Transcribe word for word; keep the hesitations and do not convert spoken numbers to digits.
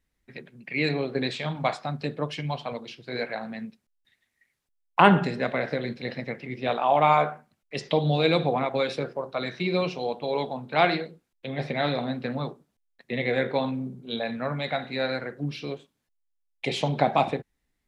riesgos de lesión bastante próximos a lo que sucede realmente. Antes de aparecer la inteligencia artificial. Ahora estos modelos pues, van a poder ser fortalecidos o todo lo contrario en un escenario totalmente nuevo. Que tiene que ver con la enorme cantidad de recursos que son capaces